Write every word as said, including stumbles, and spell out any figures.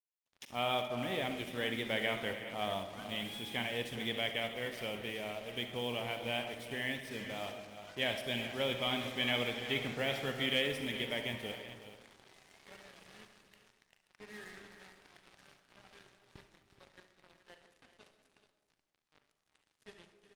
Uh, for me, I'm just ready to get back out there. Uh, I mean, it's just kind of itching to get back out there, so it'd be uh, it'd be cool to have that experience. And uh, yeah, it's been really fun just being able to decompress for a few days and then get back into it.